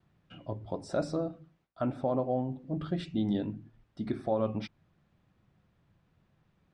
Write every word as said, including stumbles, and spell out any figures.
Ob Prozesse, Anforderungen und Richtlinien die geforderten